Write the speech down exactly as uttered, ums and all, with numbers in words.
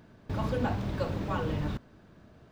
ก็ขึ้นแบบเกือบทุกวันเลยนะคะ